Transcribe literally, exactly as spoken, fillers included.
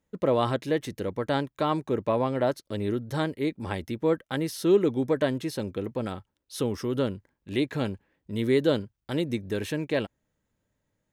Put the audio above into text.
प्रवाहांतल्या चित्रपटांत काम करपावांगडाच अनिरुद्धान एक म्हायतीपट आनी स लघुपटांची संकल्पना, संशोधन, लेखन, निवेदन आनी दिग्दर्शन केलां.